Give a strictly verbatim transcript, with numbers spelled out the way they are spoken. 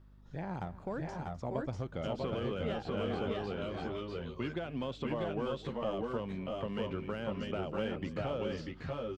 Yeah, court. Yeah, it's all court? about the hookup. Absolutely, yeah. absolutely, absolutely, absolutely. We've gotten most of We've our work most of our uh, work from uh, from major brands from major that, brands way because, that way because